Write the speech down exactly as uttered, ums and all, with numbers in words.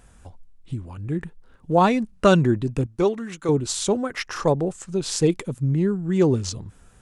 He wondered. Why in thunder did the builders go to so much trouble for the sake of mere realism?